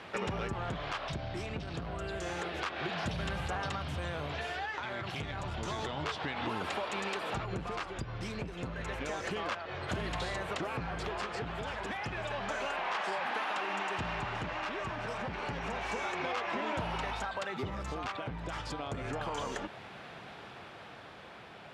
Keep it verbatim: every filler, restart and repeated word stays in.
His own spin move. Dotson on the drop.